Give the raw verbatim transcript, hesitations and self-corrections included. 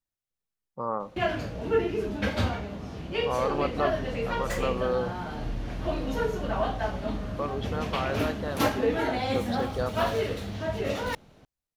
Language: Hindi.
हाँ। और मतलब मतलब 거기 우산 쓰고 나왔다고요? पर उसमें फायदा क्या है, मतलब सबसे क्या फायदा है?